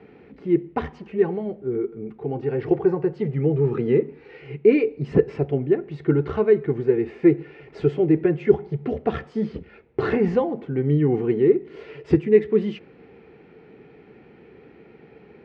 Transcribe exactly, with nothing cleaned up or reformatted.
qui est particulièrement, euh, comment dirais-je, représentatif du monde ouvrier. Et ça, ça tombe bien, puisque le travail que vous avez fait, ce sont des peintures qui, pour partie, présentent le milieu ouvrier. C'est une exposition